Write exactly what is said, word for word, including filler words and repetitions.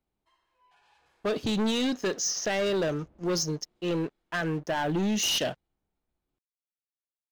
But he knew that Salem wasn't in Andalusia.